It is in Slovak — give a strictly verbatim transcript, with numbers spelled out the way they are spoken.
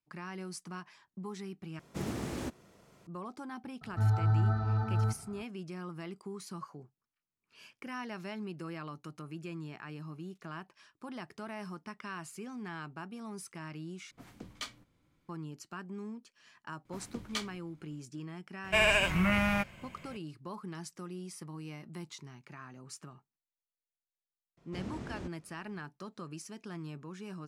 kráľovstva Božej priateľ. Bolo to napríklad vtedy, keď v sne videl veľkú sochu. Kráľa veľmi dojalo toto videnie a jeho výklad, podľa ktorého taká silná babylonská ríš koniec padnúť a postupne majú prísť iné kráľovstvá, po ktorých Boh nastolí svoje večné kráľovstvo. Nebukadnecar na toto vysvetlenie Božieho